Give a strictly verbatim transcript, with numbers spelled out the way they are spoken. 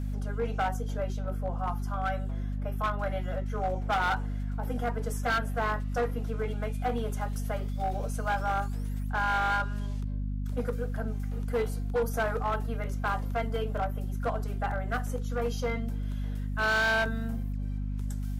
into a really bad situation before half time. Okay, fine, went in at a draw, but I think Ebba just stands there. Don't think he really makes any attempt to save the ball whatsoever. Um, you could, could also argue that it's bad defending, but I think he's got to do better in that situation. Um,